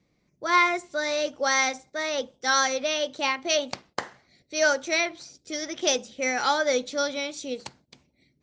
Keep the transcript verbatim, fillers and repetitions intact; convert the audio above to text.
Westlake, Westlake, Dollar Day campaign. Field trips to the kids. Here are all the children's shoes.